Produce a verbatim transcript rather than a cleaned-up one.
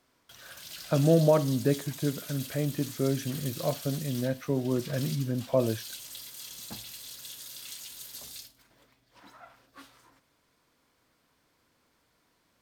A more modern, decorative, unpainted version is often in natural wood and even polished.